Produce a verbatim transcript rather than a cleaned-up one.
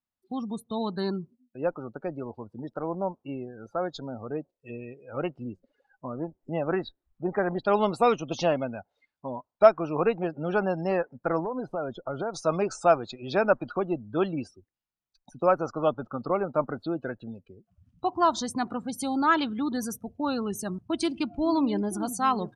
службу сто один. Я кажу, таке діло, хлопці, між Травуном і Савичами горить, е, горить ліс. О, він, ні, він каже, між Травуном і Савичем, уточняє мене. О, так, кажу, горить, ну вже не, не Травун і Савич, а вже в самих Савичах, і вже на підході до лісу. Ситуація, сказав, під контролем, там працюють рятівники. Поклавшись на професіоналів, люди заспокоїлися, хоч тільки полум'я не згасало.